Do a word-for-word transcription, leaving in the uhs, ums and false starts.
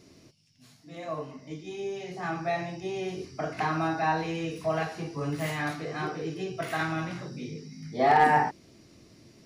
Piye Om, iki sampean iki pertama kali koleksi bonsai apik-apik iki pertamane kepiye? Ya